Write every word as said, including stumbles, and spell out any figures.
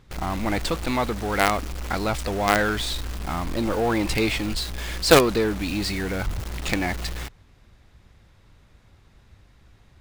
Um, when I took the motherboard out, I left the wires um, in their orientations so they would be easier to connect.